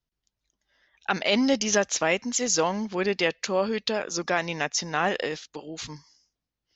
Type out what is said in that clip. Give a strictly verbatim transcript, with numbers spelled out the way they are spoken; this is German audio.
Am Ende dieser zweiten Saison wurde der Torhüter sogar in die Nationalelf berufen.